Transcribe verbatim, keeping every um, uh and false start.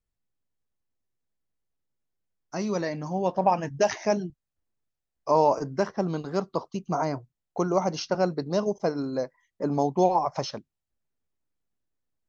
ايوه، لان هو طبعا اتدخل. اه، اتدخل من غير تخطيط معاهم، كل واحد اشتغل بدماغه، فالموضوع فشل.